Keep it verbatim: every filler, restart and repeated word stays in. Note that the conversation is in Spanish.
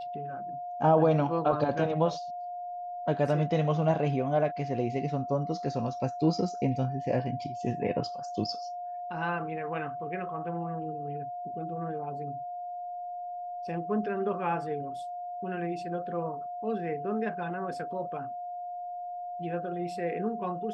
Dale. Ah, Ahí te bueno, puedo acá mostrar. tenemos, acá también Sí. tenemos una región a la que se le dice que son tontos, que son los pastusos, entonces se hacen chistes de los pastusos. Ah, mira, bueno, ¿por qué no contamos uno? Mira, te cuento uno de gallego. Se encuentran dos gallegos. Uno le dice al otro, oye, ¿dónde has ganado esa copa? Y el otro le dice, en un concurso